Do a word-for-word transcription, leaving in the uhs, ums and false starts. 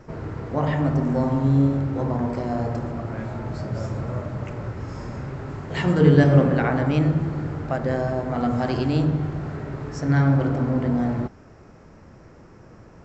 warahmatullahi wabarakatuh. Alhamdulillahirabbil alamin. Pada malam hari ini senang bertemu dengan